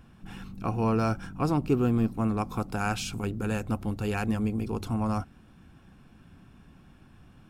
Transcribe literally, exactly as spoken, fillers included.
ahol azon kívül, hogy mondjuk van a lakhatás, vagy be lehet naponta járni, amíg még otthon van a